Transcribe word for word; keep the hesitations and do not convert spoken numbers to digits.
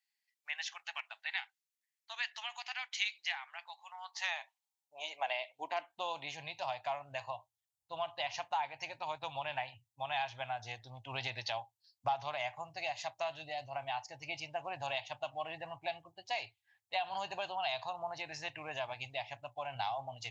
Manage করতে পারতাম, তাই না? তবে তোমার কথাটাও ঠিক যে আমরা কখনো হচ্ছে মানে হুটহাট তো ডিসিশন নিতে হয়, কারণ দেখো তোমার তো এক সপ্তাহ আগে থেকে তো হয়তো মনে নাই, মনে আসবে না যে তুমি ট্যুরে যেতে চাও, বা ধরো এখন থেকে এক সপ্তাহ যদি ধরো আমি আজকে থেকে চিন্তা করি, ধরো এক সপ্তাহ পরে যদি আমরা প্ল্যান করতে চাই, তো এমন হইতে পারে তোমার এখন মনে চাইতেছে ট্যুরে যাবা কিন্তু এক সপ্তাহ পরে নাও মনে চাই